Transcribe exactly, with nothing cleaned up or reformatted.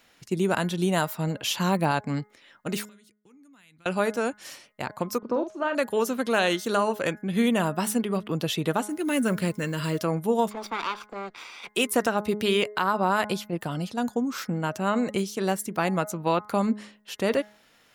Die liebe Angelina von Schargarten. Und ich freue mich ungemein, weil heute ja, kommt sozusagen der große Vergleich. Laufenten, Hühner, was sind überhaupt Unterschiede? Was sind Gemeinsamkeiten in der Haltung? Worauf muss man achten? Etc. pp. Aber ich will gar nicht lang rumschnattern. Ich lasse die beiden mal zu Wort kommen. Stellt euch